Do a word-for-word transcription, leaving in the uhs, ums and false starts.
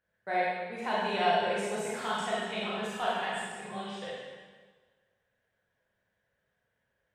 Right. We've had the, uh, the explicit content thing on this podcast since we launched it.